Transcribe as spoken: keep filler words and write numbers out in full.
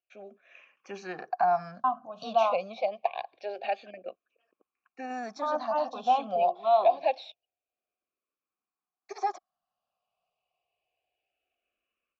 书，就是嗯，啊、一拳一拳打，就是他是那个，对对对，就是他他去驱魔，然后他去，对对对。